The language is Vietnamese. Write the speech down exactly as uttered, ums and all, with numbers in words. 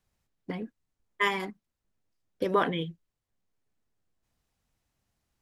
Đấy. À, cái bọn này